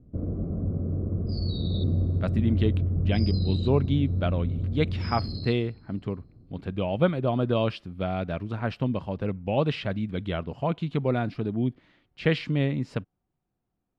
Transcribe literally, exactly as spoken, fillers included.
پس دیدیم که یک جنگ بزرگی برای یک هفته همینطور متداوم ادامه داشت و در روز هشتم به خاطر باد شدید و گرد و خاکی که بلند شده بود چشم این